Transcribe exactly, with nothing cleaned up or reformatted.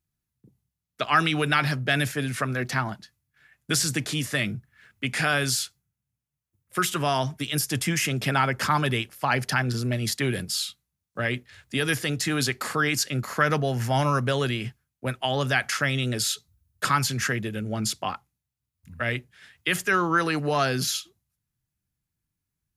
The Army would not have benefited from their talent. This is the key thing, because first of all, the institution cannot accommodate five times as many students, right? The other thing too is it creates incredible vulnerability when all of that training is concentrated in one spot, right? If there really was